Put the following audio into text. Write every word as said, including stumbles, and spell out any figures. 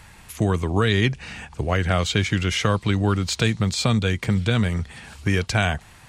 for the raid. The White House issued a sharply worded statement Sunday condemning the attack.